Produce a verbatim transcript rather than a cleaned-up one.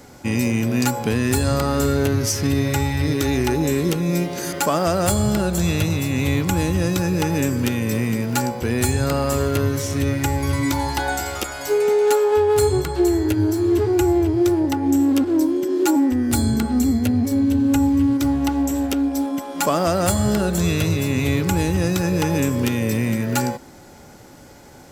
प्यासी पानी में मीन प्यासी पानी